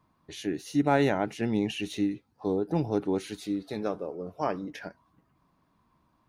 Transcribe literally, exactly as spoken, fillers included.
是西班牙殖民时期和共和国时期建造的文化遗产。